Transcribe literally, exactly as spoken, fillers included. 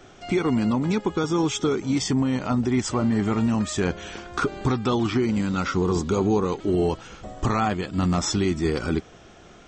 первыми, но мне показалось, что если мы, Андрей, с вами вернемся к продолжению нашего разговора о праве на наследие Александра